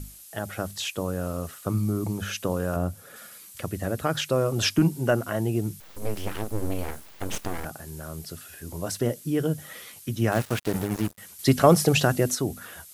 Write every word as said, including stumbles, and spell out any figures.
Erbschaftssteuer, Vermögenssteuer, Kapitalertragssteuer, und es stünden dann einige Milliarden mehr an Steuereinnahmen zur Verfügung. Was wäre Ihre Idealvorstellung? Sie, Sie trauen es dem Staat ja zu.